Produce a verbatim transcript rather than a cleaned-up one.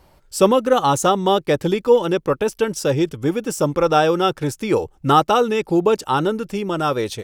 સમગ્ર આસામમાં કેથલિકો અને પ્રોટેસ્ટન્ટ સહિત વિવિધ સંપ્રદાયોના ખ્રિસ્તીઓ નાતાલને ખૂબ જ આનંદથી મનાવે છે.